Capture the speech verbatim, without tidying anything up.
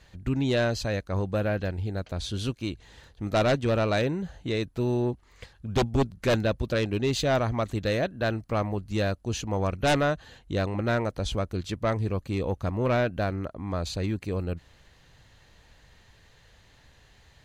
dunia Sayaka Hobara dan Hinata Suzuki. Sementara juara lain yaitu debut ganda putra Indonesia Rahmat Hidayat dan Pramudia Kusumawardana yang menang atas wakil Jepang Hiroki Okamura dan Masayuki Ono.